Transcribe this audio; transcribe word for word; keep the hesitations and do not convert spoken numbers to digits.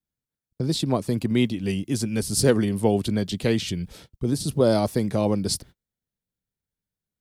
Now, this you might think immediately isn't necessarily involved in education, but this is where I think our understanding